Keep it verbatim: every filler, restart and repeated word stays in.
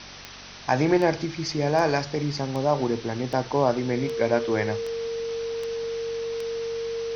Adimen artifiziala laster izango da gure planetako adimenik garatuena.